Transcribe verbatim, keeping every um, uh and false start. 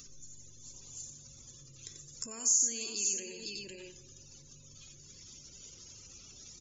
Классные игры, игры.